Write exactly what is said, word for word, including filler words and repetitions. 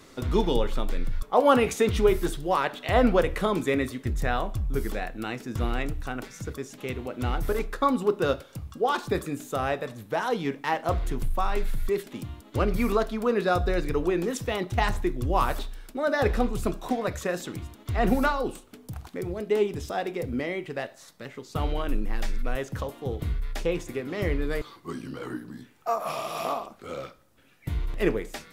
a Google or something. I want to accentuate this watch and what it comes in, as you can tell. Look at that, nice design, kind of sophisticated, whatnot. But it comes with a watch that's inside that's valued at up to five fifty. One of you lucky winners out there is gonna win this fantastic watch. Not only that, it comes with some cool accessories. And who knows? Maybe one day you decide to get married to that special someone and have this nice, colorful case to get married, and they, will you marry me? Uh, uh. Anyways,